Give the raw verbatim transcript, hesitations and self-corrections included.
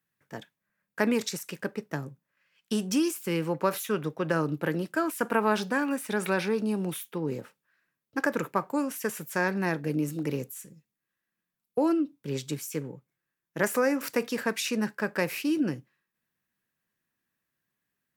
коммерческий капитал. И действие его повсюду, куда он проникал, сопровождалось разложением устоев, на которых покоился социальный организм Греции. Он, прежде всего, расслоил в таких общинах, как Афины,